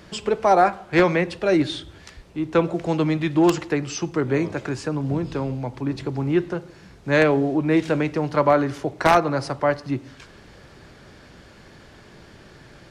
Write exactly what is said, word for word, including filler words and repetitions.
nos preparar realmente para isso. E estamos com o condomínio de idoso, que está indo super bem, está crescendo muito, é uma política bonita, né? O, o Ney também tem um trabalho focado nessa parte de